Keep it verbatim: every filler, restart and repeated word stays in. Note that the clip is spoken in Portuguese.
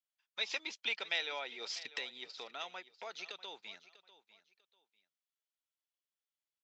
Mas você me explica melhor aí se tem isso ou não, mas pode ir que eu tô ouvindo.